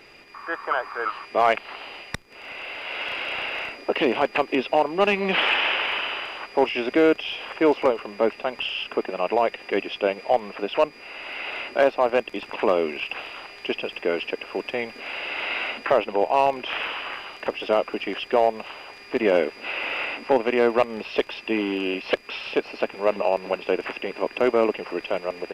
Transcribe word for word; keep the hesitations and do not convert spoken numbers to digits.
Disconnected. Bye. Okay, hide pump is on and running. Voltages are good. Fuel's flowing from both tanks quicker than I'd like. Gauge is staying on for this one. A S I vent is closed. Distance to go is checked to fourteen. Parazenabor armed. Captures out, crew chief's gone. Video. For the video, run sixty-six. It's the second run on Wednesday the fifteenth of October. Looking for a return run with